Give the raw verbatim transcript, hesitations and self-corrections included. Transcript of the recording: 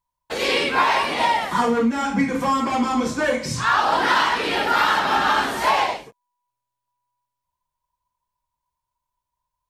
I will not be defined by my mistakes. I will not be defined by my mistakes.